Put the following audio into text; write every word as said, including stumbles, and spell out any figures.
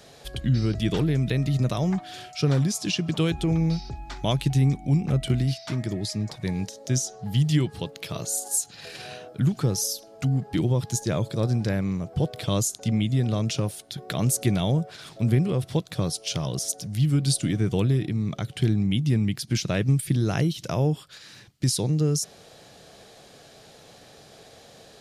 über die Rolle im ländlichen Raum, journalistische Bedeutung, Marketing und natürlich den großen Trend des Videopodcasts. Lukas, du beobachtest ja auch gerade in deinem Podcast die Medienlandschaft ganz genau. Und wenn du auf Podcasts schaust, wie würdest du ihre Rolle im aktuellen Medienmix beschreiben? Vielleicht auch besonders